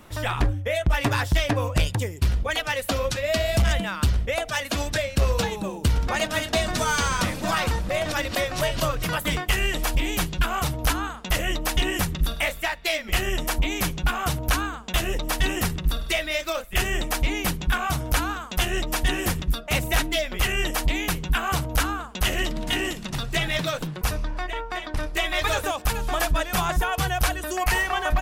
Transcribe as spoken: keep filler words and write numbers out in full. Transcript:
Everybody bash table, eighty. When everybody so big, man, everybody do big, oh. When everybody big, why? Everybody big, wait, go. Tipo assim, eh, eh, ah, ah, eh, eh. Esse é teme, eh, eh, ah, ah, eh, eh. Teme gosto, eh, eh, ah, ah, eh, eh. Esse é teme, eh, eh, ah, ah, eh, eh. Teme gosto, teme gosto. Mano, everybody baixar, mano, everybody subir, mano.